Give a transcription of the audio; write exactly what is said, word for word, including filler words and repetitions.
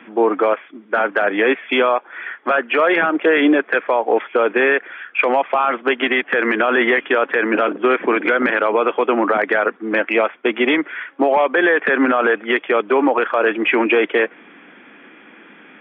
بورگاس در دریای سیاه و جایی هم که این اتفاق افتاده شما فرض بگیرید ترمینال یک یا ترمینال دو فرودگاه مهرآباد خودمون رو اگر مقیاس بگیریم، مقابل ترمینال یک یا دو موقع خارج میشه اونجایی که